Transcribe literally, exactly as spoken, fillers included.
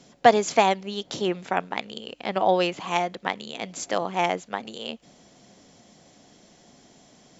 but his family came from money and always had money and still has money.